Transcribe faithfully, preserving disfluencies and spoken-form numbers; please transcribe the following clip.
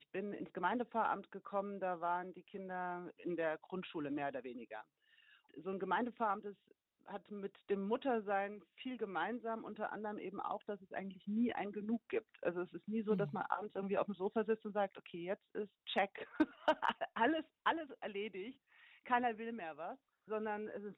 Ich bin ins Gemeindepfarramt gekommen, da waren die Kinder in der Grundschule mehr oder weniger. So ein Gemeindepfarramt ist, hat mit dem Muttersein viel gemeinsam, unter anderem eben auch, dass es eigentlich nie ein Genug gibt. Also es ist nie so, dass man abends irgendwie auf dem Sofa sitzt und sagt, okay, jetzt ist Check, alles, alles erledigt, keiner will mehr was, sondern es ist